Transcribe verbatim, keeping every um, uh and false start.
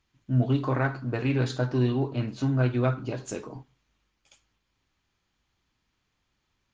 Mugikorrak berriro eskatu digu entzungailuak jartzeko.